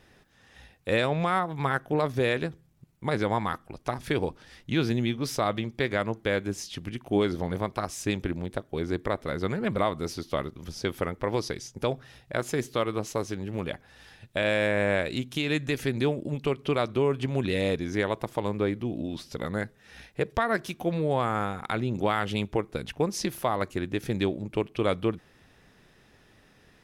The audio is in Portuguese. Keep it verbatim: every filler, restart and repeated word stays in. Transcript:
É uma mácula velha, mas é uma mácula, tá? Ferrou. E os inimigos sabem pegar no pé desse tipo de coisa, vão levantar sempre muita coisa aí pra trás. Eu nem lembrava dessa história, vou ser franco pra vocês. Então, essa é a história do assassino de mulher. É... E que ele defendeu um torturador de mulheres, e ela tá falando aí do Ustra, né? Repara aqui como a, a linguagem é importante. Quando se fala que ele defendeu um torturador...